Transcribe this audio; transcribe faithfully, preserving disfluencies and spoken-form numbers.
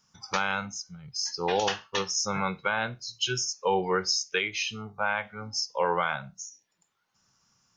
Vans may still offer some advantages over station wagons or vans.